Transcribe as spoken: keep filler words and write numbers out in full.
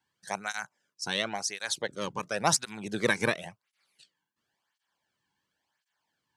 karena saya masih respect ke Partai Nasdem gitu kira-kira ya.